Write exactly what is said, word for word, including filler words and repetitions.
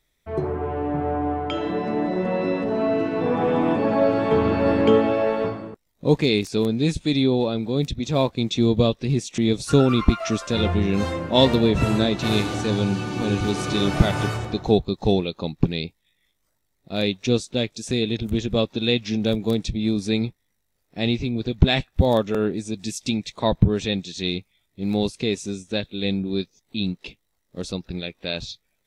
Okay, so in this video I'm going to be talking to you about the history of Sony Pictures Television all the way from nineteen eighty-seven when it was still part of the Coca-Cola company. I'd just like to say a little bit about the legend I'm going to be using. Anything with a black border is a distinct corporate entity. In most cases that'll end with Incorporated or something like that.